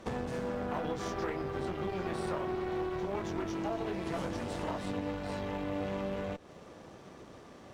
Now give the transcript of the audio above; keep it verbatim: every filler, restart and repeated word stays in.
Our strength is a luminous sun, towards which all intelligence blossoms.